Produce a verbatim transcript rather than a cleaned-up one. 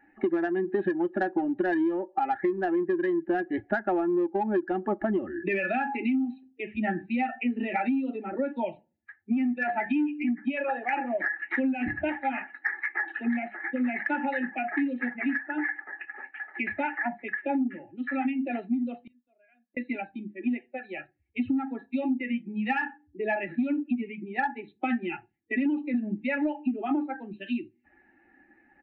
que claramente se muestra contrario a la Agenda veinte treinta que está acabando con el campo español. ¿De verdad tenemos que financiar el regadío de Marruecos mientras aquí en Tierra de Barro, con la estafa, con la, con la estafa del Partido Socialista, que está afectando no solamente a los mil doscientos regantes y a las quince mil hectáreas? Es una cuestión de dignidad de la región y de dignidad de España. Tenemos que denunciarlo y lo vamos a conseguir.